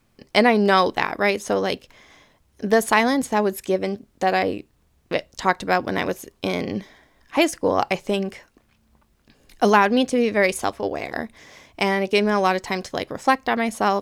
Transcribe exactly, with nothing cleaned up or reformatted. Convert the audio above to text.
and I know that, right? So like the silence that was given that I talked about when I was in high school, I think allowed me to be very self-aware, and it gave me a lot of time to like reflect on myself